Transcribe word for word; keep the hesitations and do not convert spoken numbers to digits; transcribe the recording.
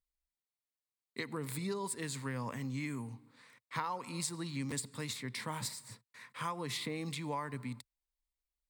It reveals Israel and you, how easily you misplace your trust, how ashamed you are to be